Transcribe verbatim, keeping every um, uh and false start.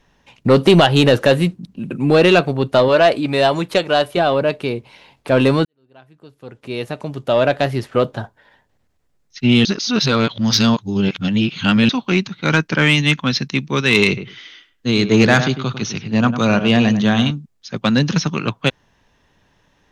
No te imaginas, casi muere la computadora y me da mucha gracia ahora que, que hablemos de los gráficos porque esa computadora casi explota. Sí, eso eso se ve como se me ocurre, man. Y cambio, esos jueguitos que ahora traen con ese tipo de, de, de gráficos que se generan por arriba del engine. O sea, cuando entras a los juegos